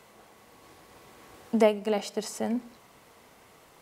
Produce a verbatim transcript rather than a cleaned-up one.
dəqiqləşdirsin.